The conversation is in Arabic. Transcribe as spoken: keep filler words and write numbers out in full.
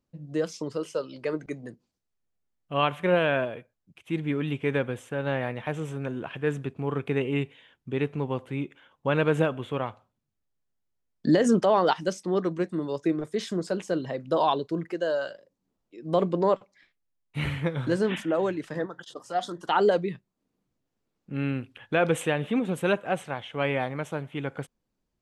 دي اصلا مسلسل جامد جدا. اه على فكرة، كتير بيقول لي كده، بس انا يعني حاسس ان الاحداث بتمر كده ايه، برتم بطيء، وانا بزهق بسرعة. لازم طبعا الاحداث تمر برتم بطيء، مفيش مسلسل هيبدأوا على طول كده ضرب نار. لازم في الاول يفهمك الشخصيه عشان تتعلق بيها. امم لا بس يعني في مسلسلات اسرع شوية، يعني مثلا في لا